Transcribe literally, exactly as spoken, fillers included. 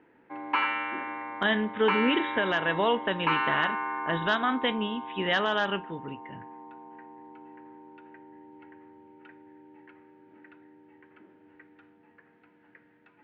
En produir-se la revolta militar, es va mantenir fidel a la República.